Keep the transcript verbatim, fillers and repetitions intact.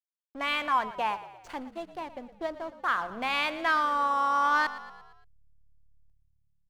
แน่นอนแกฉันให้แกเป็นเพื่อนเจ้าสาวแน่นอน